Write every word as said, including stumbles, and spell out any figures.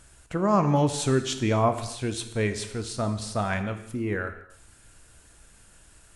Geronimo searched the officer's face for some sign of fear.